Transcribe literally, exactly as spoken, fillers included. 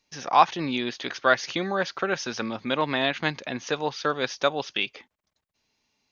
is often used to express humorous criticism of middle management and civil service doublespeak.